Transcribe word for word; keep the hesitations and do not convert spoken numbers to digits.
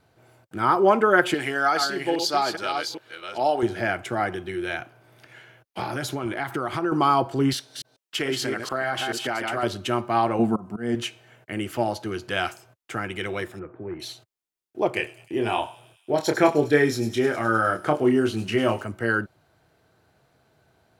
Not one direction here. I see both sides of it. Always have tried to do that. Oh, this one, after a hundred-mile police chase and a crash, this guy tries to jump out over a bridge, and he falls to his death trying to get away from the police. Look at, you know, what's a couple days in jail or a couple years in jail compared